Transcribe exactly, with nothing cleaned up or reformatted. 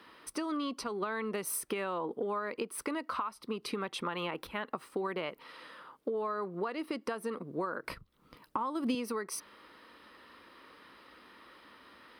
still need to learn this skill, or it's going to cost me too much money, I can't afford it, or what if it doesn't work? All of these were ex-